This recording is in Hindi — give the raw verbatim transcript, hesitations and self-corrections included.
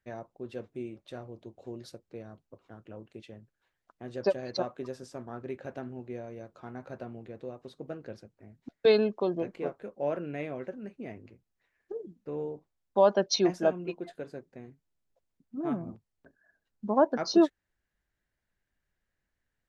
आपको जब भी चाहो तो खोल सकते हैं आप अपना क्लाउड किचन, या जब जब चाहे तो आपके जैसे सामग्री खत्म हो गया या खाना खत्म हो गया तो आप उसको बंद कर सकते हैं, बिल्कुल ताकि बिल्कुल। आपके और नए ऑर्डर नहीं आएंगे। हम्म, तो बहुत अच्छी ऐसा हम उपलब्धि लोग कुछ है। कर सकते हैं। हाँ हम्म, हाँ। बहुत आप अच्छी। कुछ